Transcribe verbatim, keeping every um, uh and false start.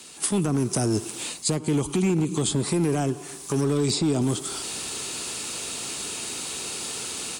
fundamental, ya que los clínicos en general, como lo decíamos,